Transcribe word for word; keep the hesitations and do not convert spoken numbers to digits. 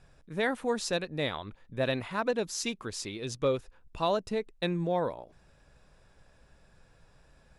therefore set it down that an habit of secrecy is both politic and moral.